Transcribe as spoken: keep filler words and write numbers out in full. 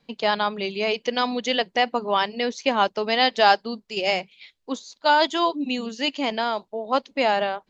क्या नाम ले लिया, इतना मुझे लगता है भगवान ने उसके हाथों में ना जादू दिया है। उसका जो म्यूजिक है ना बहुत प्यारा।